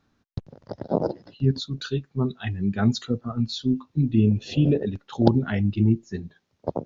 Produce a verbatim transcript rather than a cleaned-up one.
Hierzu trägt man einen Ganzkörperanzug, in den viele Elektroden eingenäht sind.